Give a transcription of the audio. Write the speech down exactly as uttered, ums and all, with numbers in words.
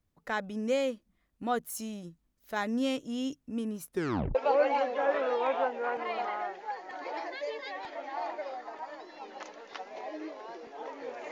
cabinet multi famille e minister.